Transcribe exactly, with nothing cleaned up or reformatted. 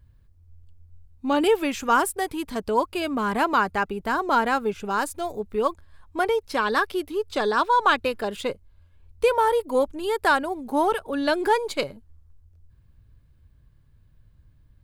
મને વિશ્વાસ નથી થતો કે મારા માતા પિતા મારા વિશ્વાસનો ઉપયોગ મને ચાલાકીથી ચલાવવા માટે કરશે. તે મારી ગોપનીયતાનું ઘોર ઉલ્લંઘન છે.